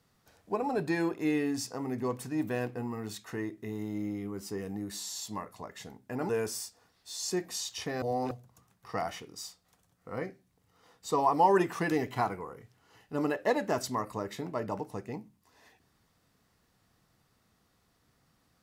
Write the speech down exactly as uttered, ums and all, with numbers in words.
What I'm going to do is I'm going to go up to the event and I'm going to just create a, let's say, a new smart collection. And I'm going to this six channel crashes, right? So I'm already creating a category. And I'm going to edit that smart collection by double clicking.